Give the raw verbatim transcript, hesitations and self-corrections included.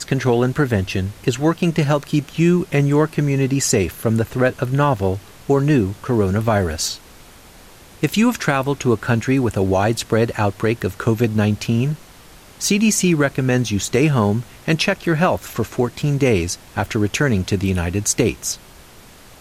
Control and Prevention is working to help keep you and your community safe from the threat of novel or new coronavirus. If you have traveled to a country with a widespread outbreak of COVID nineteen, C D C recommends you stay home and check your health for fourteen days after returning to the United States.